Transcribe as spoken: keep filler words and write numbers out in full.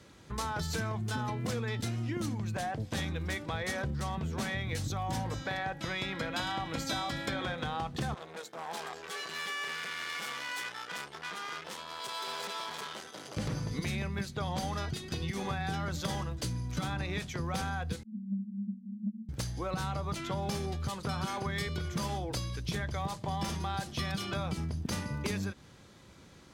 Myself now, Willie, use that thing to make my eardrums ring. It's all a bad dream, and I'm in South Philly now. Tell him, Mister Horner. Me and Mister Horner in Yuma, Arizona, trying to hitch a ride to. Well, out of a toll comes the highway patrol to check up on my gender. Is it